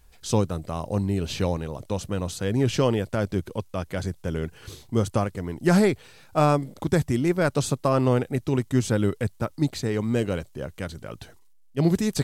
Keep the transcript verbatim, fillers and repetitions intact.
soitantaa on Neil Seanilla tuossa menossa, ja Neil Seania täytyy ottaa käsittelyyn myös tarkemmin. Ja hei, ähm, kun tehtiin liveä tuossa taannoin, niin tuli kysely, että miksei ole Megadethia käsitelty. Ja mun piti itse